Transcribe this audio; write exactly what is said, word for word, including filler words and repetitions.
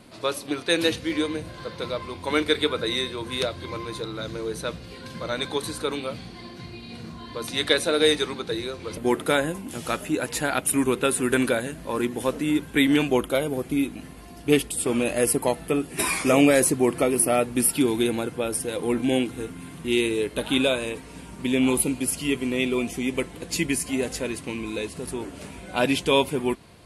बस मिलते हैं नेक्स्ट वीडियो में, तब तक आप लोग कमेंट करके बताइए जो भी आपके मन में चल रहा है, मैं वैसा बनाने की कोशिश करूँगा। बस ये कैसा लगा ये जरूर बताइएगा। बस वोडका है, काफ़ी अच्छा एब्सोल्यूट होता है, स्वीडन का है और ये बहुत ही प्रीमियम वोडका है, बहुत ही बेस्ट। सो मैं ऐसे कॉकटेल लाऊंगा ऐसे वोडका के साथ। बिस्की हो गई हमारे पास है, ओल्ड मोंक है, ये टकीला है, बिलियन नोशन बिस्की अभी नई लॉन्च हुई है बट अच्छी बिस्की है, अच्छा रिस्पॉन्स मिल रहा है इसका। सो आयरिश टॉप है,